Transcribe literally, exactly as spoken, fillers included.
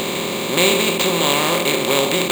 Maybe tomorrow it will be